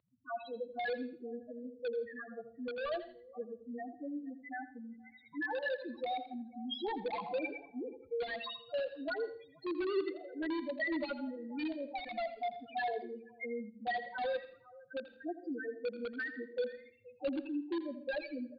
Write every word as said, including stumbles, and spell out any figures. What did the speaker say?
After the party, when things they would have the floor, there was nothing was happening. And I want to suggest, and you should get this, that once to read, when the Zen government really thought about practicality, is that our the customers would be happy. So as you can see, the Russians